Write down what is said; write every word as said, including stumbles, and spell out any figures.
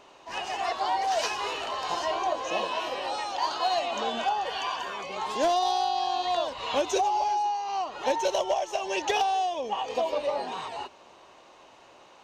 Yo! Into the war, into the war zone we go!